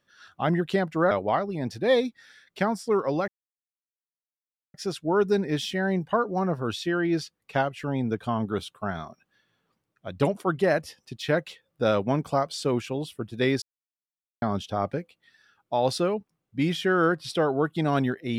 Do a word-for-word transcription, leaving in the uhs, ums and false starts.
I'm your camp director, Wiley, and today, Counselor Alexis Worthen is sharing part one of her series, Capturing the Congress Crown. Uh, don't forget to check the One Clap socials for today's challenge topic. Also, be sure to start working on your A